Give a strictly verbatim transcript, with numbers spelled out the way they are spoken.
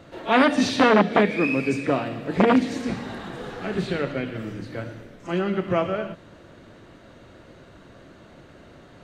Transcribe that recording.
I had to share a bedroom with this guy, okay? Just, I had to share a bedroom with this guy. My younger brother,